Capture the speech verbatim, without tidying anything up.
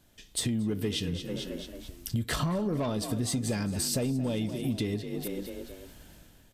to revision. You can't revise for this exam the same way that you did